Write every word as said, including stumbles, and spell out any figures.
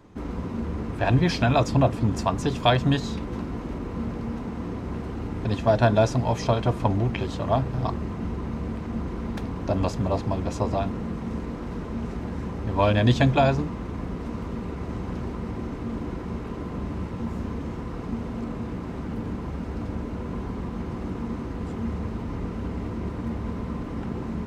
Werden wir schneller als hundertfünfundzwanzig, frage ich mich. Wenn ich weiterhin Leistung aufschalte, vermutlich, oder? Ja. Dann lassen wir das mal besser sein. Wir wollen ja nicht entgleisen.